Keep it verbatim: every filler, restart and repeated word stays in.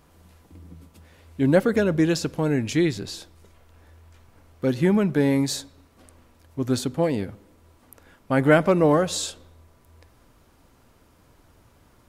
You're never going to be disappointed in Jesus, but human beings will disappoint you. My grandpa Norris